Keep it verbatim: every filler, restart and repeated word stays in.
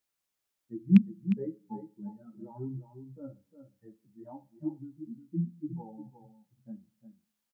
A deep baseball player rounds third as the outfielder defeats the ball to second.